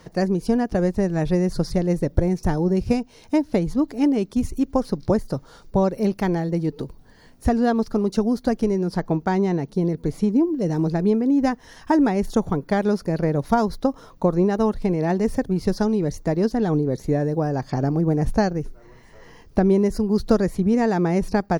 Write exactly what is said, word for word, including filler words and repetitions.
Transmisión a través de las redes sociales de Prensa U D G, en Facebook, en X y por supuesto por el canal de YouTube. Saludamos con mucho gusto a quienes nos acompañan aquí en el Presidium. Le damos la bienvenida al maestro Juan Carlos Guerrero Fausto, coordinador general de servicios universitarios de la Universidad de Guadalajara. Muy buenas tardes. También es un gusto recibir a la maestra Patricia